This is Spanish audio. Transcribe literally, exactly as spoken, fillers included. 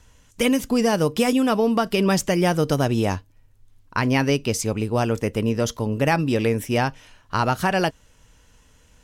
«Tened cuidado, que hay una bomba que no ha estallado todavía». Añade que se obligó a los detenidos con gran violencia a bajar a la